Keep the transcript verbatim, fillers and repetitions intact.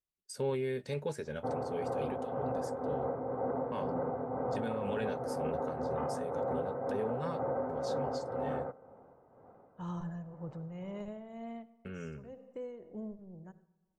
そういう転校生じゃなくてもそういう人はいると思うんですけど、まあ、自分は漏れなくそんな感じの性格になったような気はしましたね。ああ、なるほどね。うそれっん。て、うん、な、